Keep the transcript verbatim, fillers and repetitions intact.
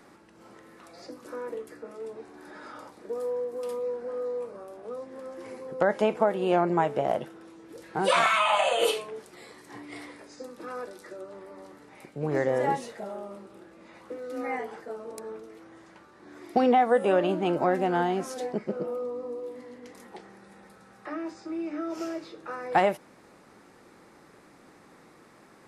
Birthday party on my bed. Okay. Yay! Weirdos. We never do anything organized. I have